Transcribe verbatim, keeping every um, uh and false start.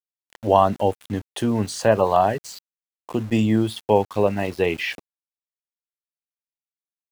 one of Neptune's satellites, could be used for colonization.